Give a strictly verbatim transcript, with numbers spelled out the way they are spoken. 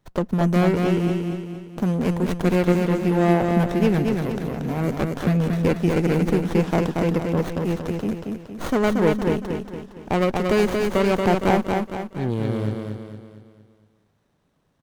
top model i tam jakąś karierę zrobiła, znaczy nie wiem co zrobiła, no ale tak przynajmniej twierdzi za granicą, przyjechała tutaj do Polski, jest taki celebrity. Ale czy to jest historia tata? Nie.